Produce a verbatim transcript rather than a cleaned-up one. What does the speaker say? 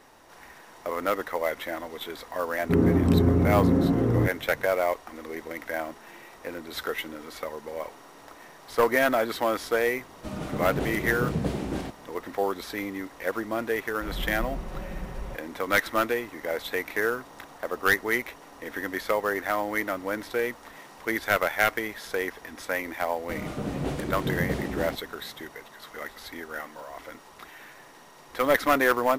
of another collab channel, which is Our Random Videos one thousand. So go ahead and check that out. I'm going to leave a link down in the description in the cellar below. So again, I just want to say, glad to be here. Looking forward to seeing you every Monday here on this channel. And until next Monday, you guys take care. Have a great week. And if you're going to be celebrating Halloween on Wednesday, please have a happy, safe, and sane Halloween. And don't do anything drastic or stupid, because we like to see you around more often. Until next Monday, everyone.